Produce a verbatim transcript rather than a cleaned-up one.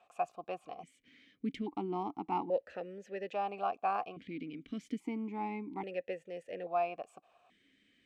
successful business. We talk a lot about what comes with a journey like that, including imposter syndrome, running a business in a way that's